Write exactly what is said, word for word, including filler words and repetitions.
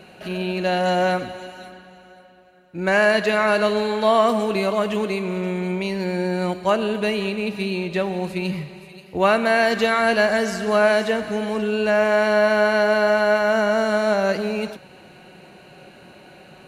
تأكيلا ما جعل الله لرجل من قلبين في جوفه وما جعل أزواجكم اللائي